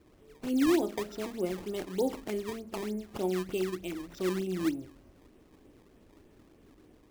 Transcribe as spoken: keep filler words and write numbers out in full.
He knew a person who has met both Alvin Tan Cheong Kheng and Sonny Liew.